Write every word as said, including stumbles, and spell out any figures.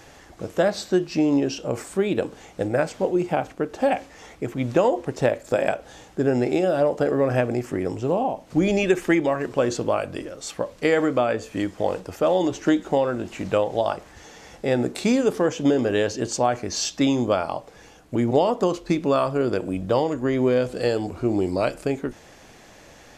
But that's the genius of freedom, and that's what we have to protect. If we don't protect that, then in the end, I don't think we're going to have any freedoms at all. We need a free marketplace of ideas for everybody's viewpoint, the fellow on the street corner that you don't like. And the key to the First Amendment is it's like a steam valve. We want those people out there that we don't agree with and whom we might think are